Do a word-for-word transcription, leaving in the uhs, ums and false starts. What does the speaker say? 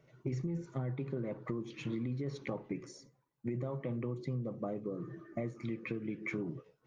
Smith's article approached religious topics without endorsing the Bible as literally true.